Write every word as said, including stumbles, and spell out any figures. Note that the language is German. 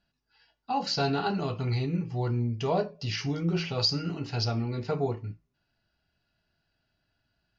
Auf seine Anordnung hin wurden dort die Schulen geschlossen und Versammlungen verboten.